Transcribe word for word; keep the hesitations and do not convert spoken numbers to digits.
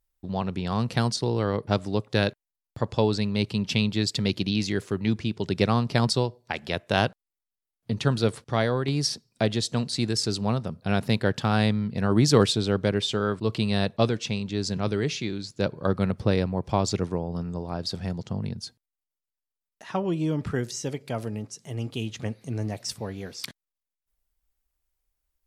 want to be on council or have looked at proposing making changes to make it easier for new people to get on council. I get that. In terms of priorities, I just don't see this as one of them. And I think our time and our resources are better served looking at other changes and other issues that are going to play a more positive role in the lives of Hamiltonians. How will you improve civic governance and engagement in the next four years?